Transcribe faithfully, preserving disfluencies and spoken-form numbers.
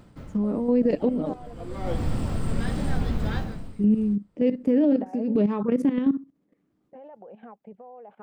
Trời ơi, rồi ông ừ. thế thế rồi cái buổi học đấy sao? Đấy là buổi học thì vô là